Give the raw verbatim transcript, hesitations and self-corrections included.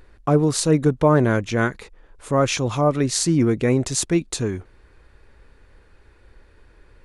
I will say goodbye now, Jack, for I shall hardly see you again to speak to.